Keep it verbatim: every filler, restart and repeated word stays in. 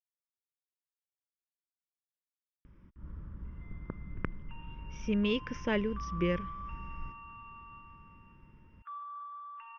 семейка салют сбер